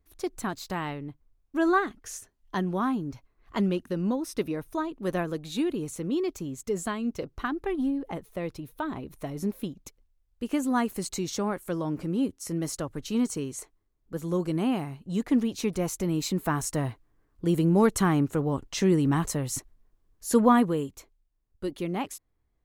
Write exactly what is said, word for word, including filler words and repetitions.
to touch down. Relax, unwind, and make the most of your flight with our luxurious amenities designed to pamper you at thirty-five thousand feet. Because life is too short for long commutes and missed opportunities, with Loganair you can reach your destination faster, leaving more time for what truly matters. So why wait? Book your next